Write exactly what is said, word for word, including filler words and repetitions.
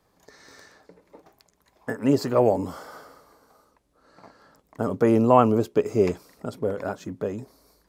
It needs to go on. And it'll be in line with this bit here. That's where it'll actually be.